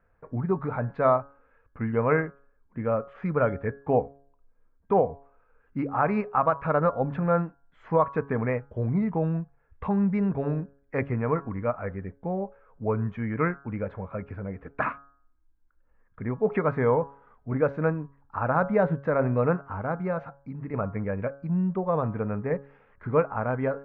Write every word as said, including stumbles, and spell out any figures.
우리도 그 한자 불경을 우리가 수입을 하게 됐고, 또 이 아리아바타라는 엄청난 수학자 때문에 공일공, 텅빈공의 개념을 우리가 알게 됐고, 원주율을 우리가 정확하게 계산하게 됐다. 그리고 꼭 기억하세요. 우리가 쓰는 아라비아 숫자라는 거는 아라비아인들이 만든 게 아니라 인도가 만들었는데, 그걸 아라비아